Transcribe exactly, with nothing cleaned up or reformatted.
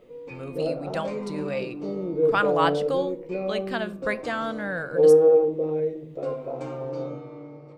movie, we don't do a chronological, like, kind of breakdown or, or just